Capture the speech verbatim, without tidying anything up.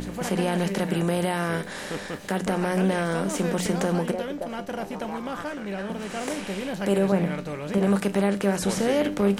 Sería nuestra primera Carta Magna cien por ciento democrática. Una terracita muy maja, el mirador de Carmen, que vienes aquí. Pero bueno, tenemos que esperar qué va a suceder porque